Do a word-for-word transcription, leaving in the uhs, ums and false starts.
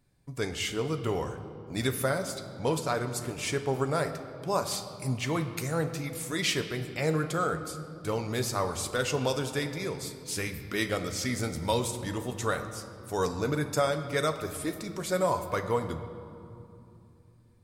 Something she'll adore. Need it fast? Most items can ship overnight. Plus, enjoy guaranteed free shipping and returns. Don't miss our special Mother's Day deals. Save big on the season's most beautiful trends. For a limited time, get up to fifty percent off by going to